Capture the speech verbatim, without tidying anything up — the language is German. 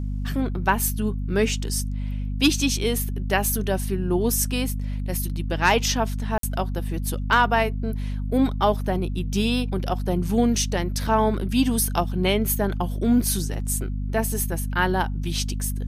was du möchtest. Wichtig ist, dass du dafür losgehst, dass du die Bereitschaft hast, auch dafür zu arbeiten, um auch deine Idee und auch dein Wunsch, dein Traum, wie du es auch nennst, dann auch umzusetzen. Das ist das Allerwichtigste.